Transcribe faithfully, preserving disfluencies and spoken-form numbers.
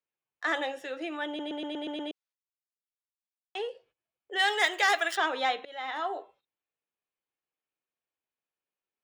อ่านหนังสือพิมพ์วัน นี้ เรื่องนั้นกลายเป็นข่าวใหญ่ไปแล้ว